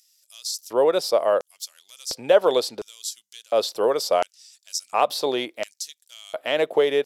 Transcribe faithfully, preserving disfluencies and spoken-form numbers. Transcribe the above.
us throw it aside. Or, I'm sorry, let us never listen to those who bid us throw it aside as an obsolete, antiqu- uh, antiquated,